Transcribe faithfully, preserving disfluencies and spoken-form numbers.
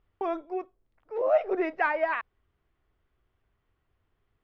มึงกูกูกูดีใจอ่ะ